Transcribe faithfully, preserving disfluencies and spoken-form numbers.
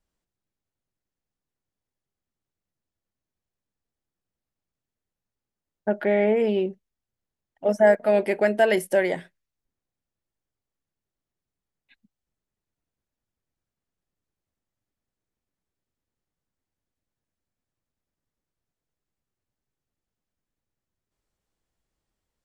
Ok. O sea, como que cuenta la historia.